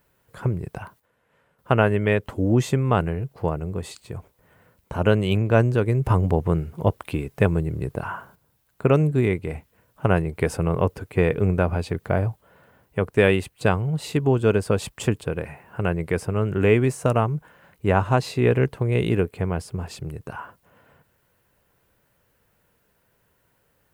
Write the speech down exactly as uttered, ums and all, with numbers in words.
합니다. 하나님의 도우심만을 구하는 것이죠. 다른 인간적인 방법은 없기 때문입니다. 그런 그에게 하나님께서는 어떻게 응답하실까요? 역대하 이십 장 십오 절에서 십칠 절에 하나님께서는 레위 사람 야하시엘을 통해 이렇게 말씀하십니다.